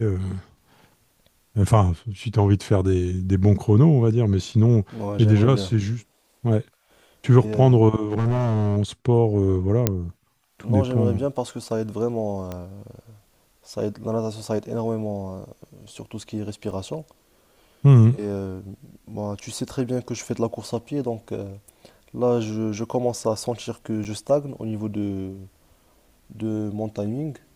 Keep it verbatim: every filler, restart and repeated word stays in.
Euh, enfin, si tu as envie de faire des, des bons chronos, on va dire, mais sinon, Ouais, et j'aimerais déjà, bien. c'est juste. Ouais. Tu veux Et euh, reprendre euh, vraiment en sport, euh, voilà, euh, tout non, j'aimerais dépend. bien parce que ça aide vraiment. euh, ça aide, la natation, ça aide énormément euh, sur tout ce qui est respiration. Mhm. Et euh, moi, tu sais très bien que je fais de la course à pied, donc euh, là, je, je commence à sentir que je stagne au niveau de, de mon timing.